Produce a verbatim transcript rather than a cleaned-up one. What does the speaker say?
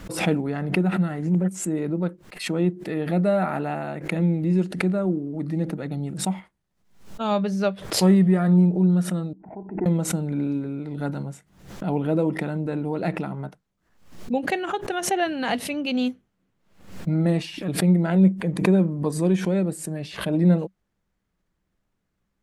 بس حلو يعني كده، احنا عايزين بس يا دوبك شوية غدا على كام ديزرت كده والدنيا تبقى جميلة، صح؟ اه بالظبط. طيب يعني نقول مثلا تحط كام مثلا لل- للغدا مثلا، أو الغدا والكلام ده اللي هو الأكل عامة. ممكن نحط مثلا ألفين جنيه. ماشي ألفين جنيه، مع إنك أنت كده بتبزري شوية، بس ماشي خلينا نقول